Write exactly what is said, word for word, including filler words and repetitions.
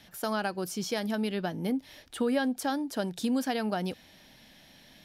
작성하라고 지시한 혐의를 받는 조현천 전 기무사령관이